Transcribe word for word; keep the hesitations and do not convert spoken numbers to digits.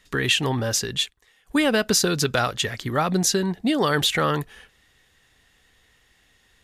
inspirational message. We have episodes about Jackie Robinson, Neil Armstrong,